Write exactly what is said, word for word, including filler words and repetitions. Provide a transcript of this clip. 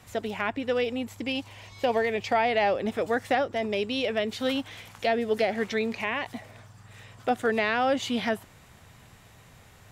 still be happy the way it needs to be. So we're gonna try it out, and if it works out, then maybe eventually Gabby will get her dream cat. But for now, she has